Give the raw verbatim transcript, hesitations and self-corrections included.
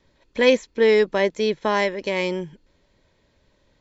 Place blue by d five again.